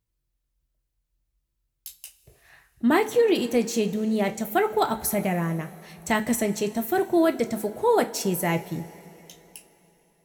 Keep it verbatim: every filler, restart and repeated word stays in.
Mercury ita ce duniya ta farko a kusa da Rana, ta kasance ta farko wadda ta fi kowacce zafi.